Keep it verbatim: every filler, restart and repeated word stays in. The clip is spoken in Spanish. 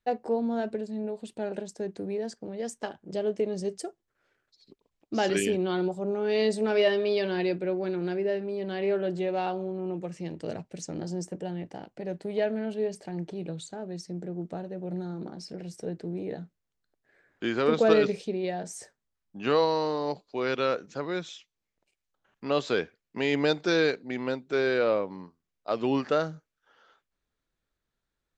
Está cómoda, pero sin lujos para el resto de tu vida. Es como, ya está, ya lo tienes hecho. Vale, sí, Sí, no, a lo mejor no es una vida de millonario, pero bueno, una vida de millonario lo lleva un uno por ciento de las personas en este planeta. Pero tú ya al menos vives tranquilo, ¿sabes? Sin preocuparte por nada más el resto de tu vida. y ¿Tú sabes, cuál Pues, elegirías? yo fuera, ¿sabes? No sé, mi mente, mi mente am, adulta